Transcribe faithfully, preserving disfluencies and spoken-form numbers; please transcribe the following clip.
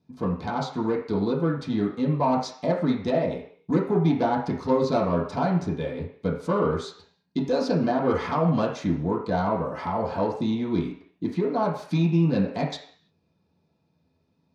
from Pastor Rick delivered to your inbox every day. Rick will be back to close out our time today, but first, it doesn't matter how much you work out or how healthy you eat. If you're not feeding an extra